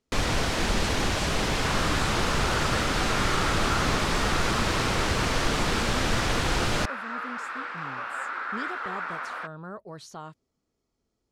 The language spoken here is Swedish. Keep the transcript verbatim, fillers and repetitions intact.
Evolving sleep needs. Need a bed that's firmer or soft?